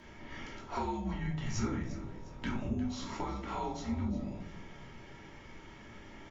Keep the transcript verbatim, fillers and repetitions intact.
How will you design the most fun house in the world?